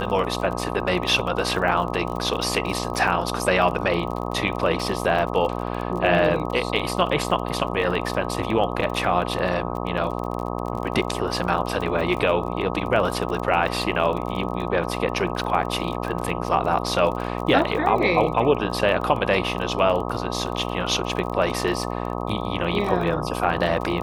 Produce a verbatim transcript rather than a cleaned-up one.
they're more expensive than maybe some of the surrounding sort of cities and towns, because they are the main two places there. But um, it, it's not it's not it's not really expensive. You won't get charged um, you know, ridiculous amounts anywhere you go. You'll be relatively priced. You know, you, you'll be able to get drinks quite cheap and things like that. So yeah, okay. I, I, I wouldn't say accommodation as well, because it's such you know such big places. You, you know, you'd yeah. probably be able to find Airbnb